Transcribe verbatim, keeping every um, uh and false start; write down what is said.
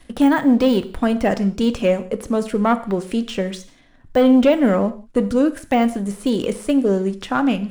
I cannot indeed point out in detail its most remarkable features, but in general, the blue expanse of the sea is singularly charming.